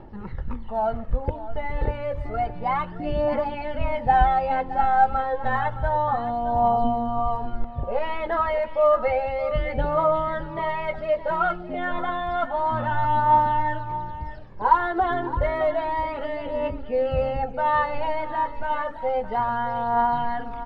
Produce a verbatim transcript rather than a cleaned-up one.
Con tutte le sue chiacchiere zajaca mandato e noi povere donne ci tocca lavorare a mantenere ricchi in paese a passeggiare.